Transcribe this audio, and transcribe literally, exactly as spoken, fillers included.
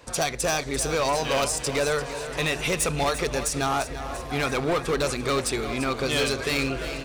Attack Attack, because of it, all of us together, and it hits a market that's not, you know, that Warped Tour doesn't go to, you know, because yeah. there's a thing